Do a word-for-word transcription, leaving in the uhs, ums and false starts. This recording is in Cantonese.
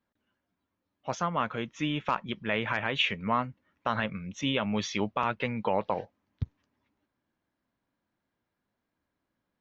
學生話佢知發業里係喺荃灣，但係唔知有無小巴經嗰度